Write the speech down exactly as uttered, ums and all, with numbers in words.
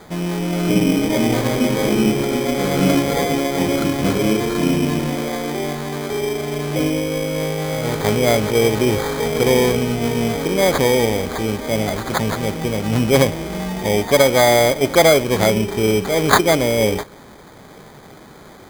강의가 이제 우리 결혼 끝나서 지금까지 아직도 정신이 없긴 없는데, 어, 옷 갈아가, 옷 갈아입으러 간 그 짧은 시간에